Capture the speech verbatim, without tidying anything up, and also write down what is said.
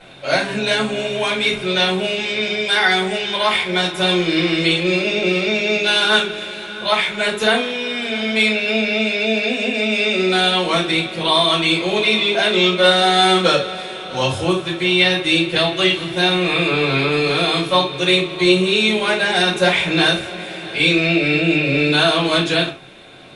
أهله ومثلهم معهم رحمة منا رحمة منا وذكرى لأولي الألباب وخذ بيدك ضغثا فاضرب به ولا تحنث إنا وجدنا